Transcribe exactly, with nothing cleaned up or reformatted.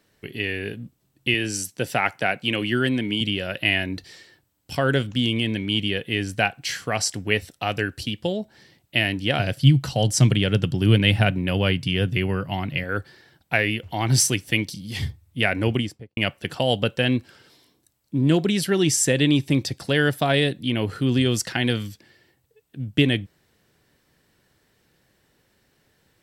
is, is the fact that, you know, you're in the media, and part of being in the media is that trust with other people. And yeah, if you called somebody out of the blue and they had no idea they were on air, I honestly think, yeah, nobody's picking up the call. But then nobody's really said anything to clarify it. You know, Julio's kind of been a